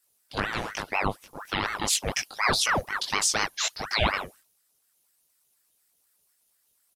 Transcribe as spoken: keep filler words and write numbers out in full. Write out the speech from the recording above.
Klasse studieren.